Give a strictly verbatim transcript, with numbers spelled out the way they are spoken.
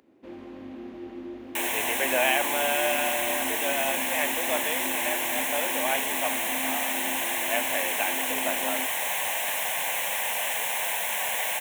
Thì, thì bây giờ em bây giờ cái hành cuối tuần đấy em em tới chỗ anh tầm em phải giải quyết công tận lần.